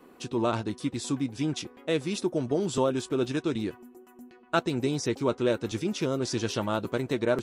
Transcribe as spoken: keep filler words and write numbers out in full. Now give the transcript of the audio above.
titular da equipe sub vinte, é visto com bons olhos pela diretoria. A tendência é que o atleta de vinte anos seja chamado para integrar o